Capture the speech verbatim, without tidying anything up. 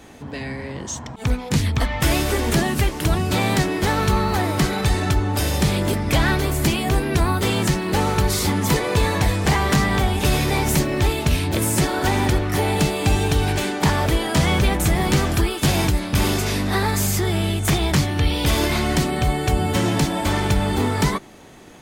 Embarrassed.